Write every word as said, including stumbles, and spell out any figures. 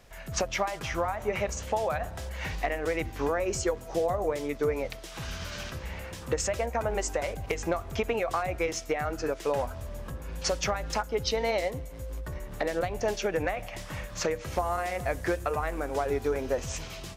So try drive your hips forward and then really brace your core when you're doing it. The second common mistake is not keeping your eye gaze down to the floor. So try tuck your chin in and then lengthen through the neck so you find a good alignment while you're doing this.